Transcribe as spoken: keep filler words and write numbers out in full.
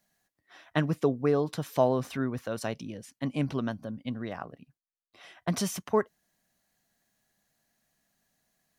and with the will to follow through with those ideas and implement them in reality. And to support